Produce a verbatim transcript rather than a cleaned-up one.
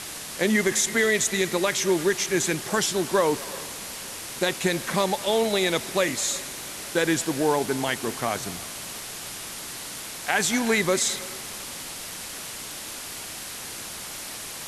and you've experienced the intellectual richness and personal growth that can come only in a place that is the world in microcosm. As you leave us,